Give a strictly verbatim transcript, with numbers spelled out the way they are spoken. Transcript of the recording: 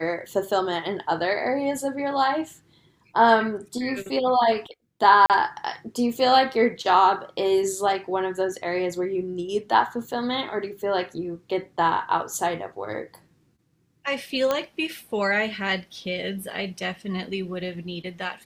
fulfillment in other areas of your life. Um, do you feel like that, do you feel like your job is like one of those areas where you need that fulfillment, or do you feel like you get that outside of work? I feel like before I had kids, I definitely would have needed that